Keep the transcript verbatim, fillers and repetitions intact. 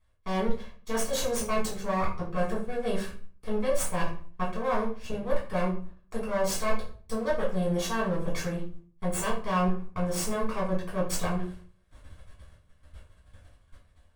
And, just as she was about to draw a breath of relief, convinced that, after all, she would go, the girl stopped deliberately in the shadow of a tree, and sat down on the snow-covered curbstone.